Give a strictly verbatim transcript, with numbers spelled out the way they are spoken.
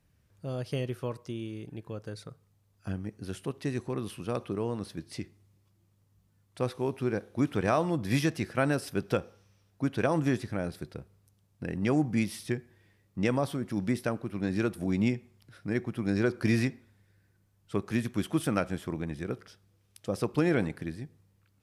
Хенри Форд и Никола Тесла? Ами, защото тези хора заслужават ореола на светци. Това са хората, които реално движат и хранят света. Които реално движат и хранят света. Не убийците, не масовите убийци там, които организират войни, които организират кризи, защото кризи по изкуствен начин се организират. Това са планирани кризи.